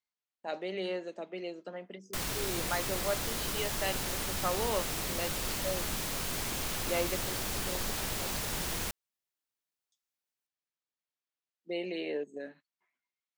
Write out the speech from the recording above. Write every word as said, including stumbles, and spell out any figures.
Tá beleza, tá beleza, eu também preciso ir, mas eu vou assistir a série que você falou, do Netflix, e aí depois eu te dou o feedback. Beleza.